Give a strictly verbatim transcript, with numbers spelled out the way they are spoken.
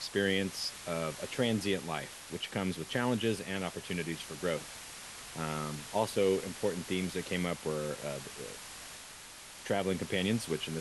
experience of a transient life, which comes with challenges and opportunities for growth. Um, also, important themes that came up were uh, traveling companions, which in this